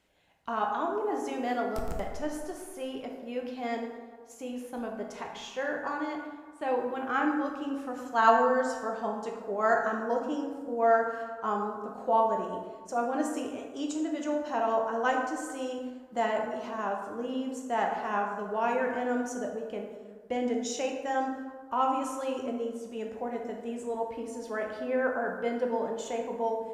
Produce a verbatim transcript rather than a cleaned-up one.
Uh, I'm going to zoom in a little bit just to see if you can see some of the texture on it. So when I'm looking for flowers for home decor, I'm looking for um, the quality. So I want to see each individual petal. I like to see that we have leaves that have the wire in them so that we can bend and shape them. Obviously, it needs to be important that these little pieces right here are bendable and shapeable